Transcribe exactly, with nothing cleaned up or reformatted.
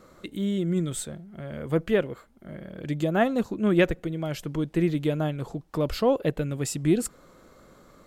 и минусы. Во-первых, региональных, ну, я так понимаю, что будет три региональных клаб-шоу. Это Новосибирск,